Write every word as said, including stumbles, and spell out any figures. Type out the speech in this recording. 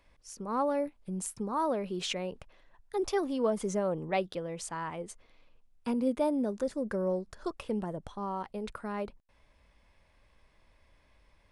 Smaller and smaller he shrank, until he was his own regular size. And then the little girl took him by the paw and cried,